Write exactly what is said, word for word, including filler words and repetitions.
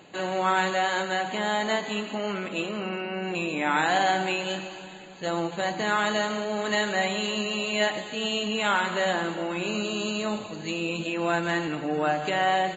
على مكانتكم إني عامل سوف تعلمون من يأتيه عذاب يخزيه ومن هو كاذب